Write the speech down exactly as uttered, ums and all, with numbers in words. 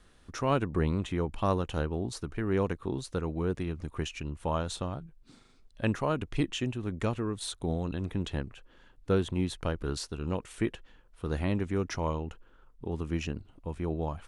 Try to bring to your parlour tables the periodicals that are worthy of the Christian fireside, and try to pitch into the gutter of scorn and contempt those newspapers that are not fit for the hand of your child or the vision of your wife.